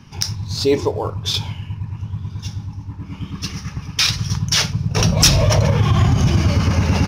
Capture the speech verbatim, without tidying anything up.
See if it works.